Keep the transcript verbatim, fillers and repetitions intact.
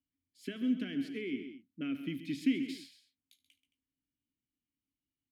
seven times eight na fifty-six.